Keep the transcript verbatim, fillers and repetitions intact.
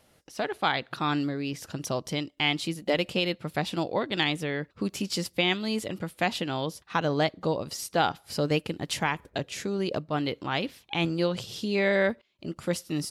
certified KonMari's consultant, and she's a dedicated professional organizer who teaches families and professionals how to let go of stuff so they can attract a truly abundant life. And you'll hear in Kristen's